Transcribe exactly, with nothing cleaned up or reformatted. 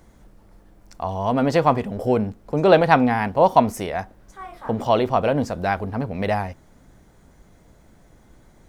อ๋อมันไม่ใช่ความผิดของคุณคุณก็เลยไม่ทำงานเพราะว่าคอมเสียใช่ค่ะผมขอรีพอร์ตไปแล้วหนึ่งสัปดาห์คุณทำให้ผมไม่ได้